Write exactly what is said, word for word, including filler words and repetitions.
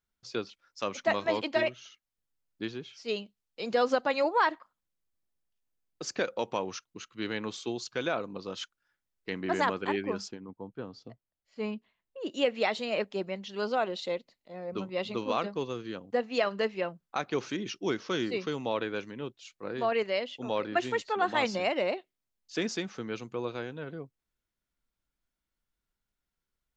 franceses. Sabes que Então, mas, então, Marrocos. Diz, diz? sim. Então eles apanham o barco. Se ca- Opa, os, os que vivem no sul, se calhar, mas acho que quem vive Mas em há Madrid e barco. assim não compensa. Sim. E, e a viagem é o quê? Menos de duas horas, certo? É uma Do, viagem do barco curta. ou do avião? De avião, de avião. Ah, que eu fiz? Ui, foi, Sim. foi uma hora e dez minutos, para Uma aí. hora e dez? Uma Ok. hora e Mas foste vinte pela no máximo. Ryanair, é? Sim, sim, foi mesmo pela Ryanair, eu.